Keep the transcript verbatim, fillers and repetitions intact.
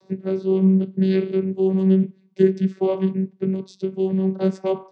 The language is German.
Für Personen mit mehreren Wohnungen gilt die vorwiegend benutzte Wohnung als Haupt